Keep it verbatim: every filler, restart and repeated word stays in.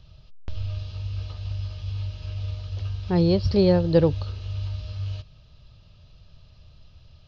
А если я вдруг